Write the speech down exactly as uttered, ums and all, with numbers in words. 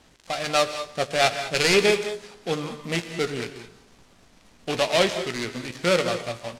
verändert, dass er redet und mich berührt. Oder euch berührt und ich höre was davon.